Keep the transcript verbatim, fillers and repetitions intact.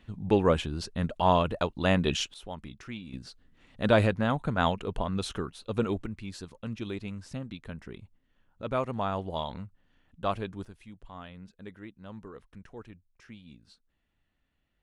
bulrushes and odd, outlandish, swampy trees, and I had now come out upon the skirts of an open piece of undulating, sandy country, about a mile long, dotted with a few pines and a great number of contorted trees.